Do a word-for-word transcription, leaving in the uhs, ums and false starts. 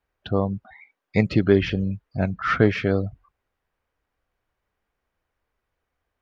term intubation and trachea.